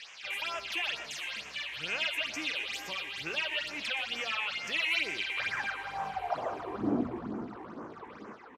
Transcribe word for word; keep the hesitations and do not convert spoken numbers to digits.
Präsentiert von planet britannia punkt de